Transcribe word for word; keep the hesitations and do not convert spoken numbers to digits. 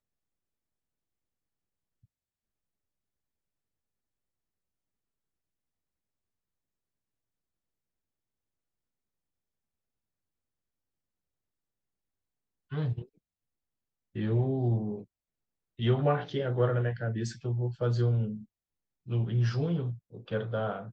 Uhum. Eu, e eu marquei agora na minha cabeça que eu vou fazer um, no, em junho, eu quero dar